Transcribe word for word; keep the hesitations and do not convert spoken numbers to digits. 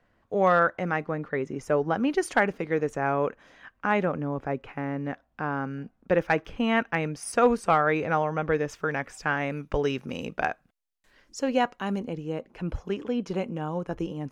Or am I going crazy? So let me just try to figure this out. I don't know if I can, um, but if I can't, I am so sorry, and I'll remember this for next time, believe me. But so, yep, I'm an idiot. Completely didn't know that the answer